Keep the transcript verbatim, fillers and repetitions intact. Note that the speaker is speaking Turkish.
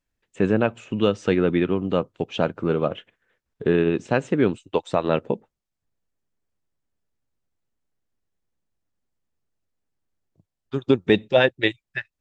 Sezen Aksu da sayılabilir. Onun da pop şarkıları var. Ee, sen seviyor musun doksanlar pop? Dur dur, beddua etme.